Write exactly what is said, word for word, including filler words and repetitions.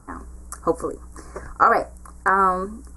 Now, hopefully. All right. Um,